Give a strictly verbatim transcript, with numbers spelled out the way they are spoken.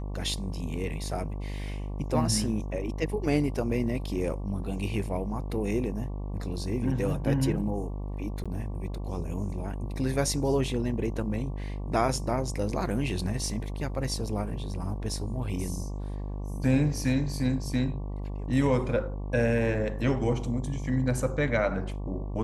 gastando dinheiro, sabe? Então, Uhum. assim, é, e teve o Manny também, né? Que é uma gangue rival matou ele, né? Inclusive, deu Uhum. até tiro Uhum. no Vito, né? No Vito Corleone lá. Inclusive a simbologia, eu lembrei também das, das, das laranjas, né? Sempre que apareciam as laranjas lá, uma pessoa morria no, Sim, no sim, sim, sim. filme. E outra, é, eu gosto muito de filmes nessa pegada, tipo,